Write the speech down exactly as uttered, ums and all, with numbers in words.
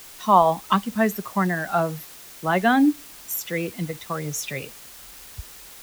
hall occupies the corner of Lygon Street and Victoria Street.